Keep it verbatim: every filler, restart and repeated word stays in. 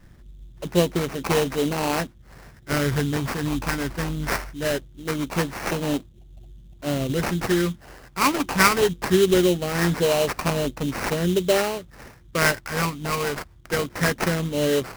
appropriate for kids or not, or if it makes any kind of things that maybe kids shouldn't uh, listen to. I only counted two little lines that I was kind of concerned about, but I don't know if they'll catch them or if